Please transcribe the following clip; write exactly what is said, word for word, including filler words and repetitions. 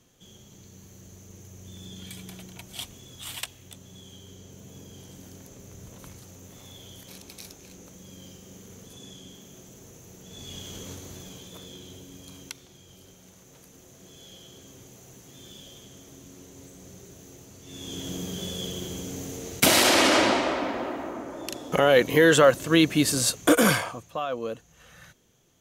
All right, here's our three pieces of plywood.